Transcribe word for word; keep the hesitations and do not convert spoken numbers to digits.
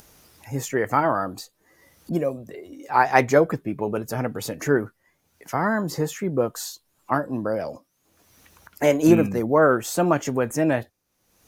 history of firearms, you know, I, I joke with people, but it's one hundred percent true. Firearms history books aren't in Braille. And even mm. if they were, so much of what's in a